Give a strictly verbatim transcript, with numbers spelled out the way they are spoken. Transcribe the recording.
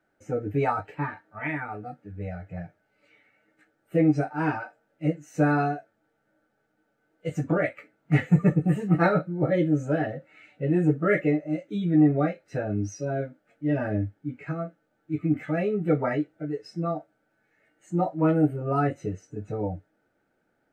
So the V R cat, I love the V R cat. Things like that. It's uh, it's a brick. There's no way to say it. It is a brick, even in weight terms. So you know, you can't. You can claim the weight, but it's not. It's not one of the lightest at all.